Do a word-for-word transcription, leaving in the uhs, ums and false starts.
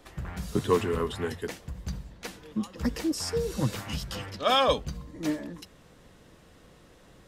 Who told you I was naked? I can see you're naked. Oh! Yeah.